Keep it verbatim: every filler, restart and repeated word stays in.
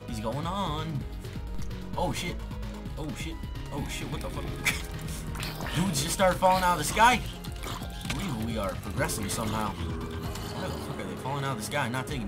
He's going on. Oh shit. Oh shit. Oh shit. What the fuck? Dudes just started falling out of the sky. I believe we are progressing somehow. Why the fuck are they falling out of the sky? Not taking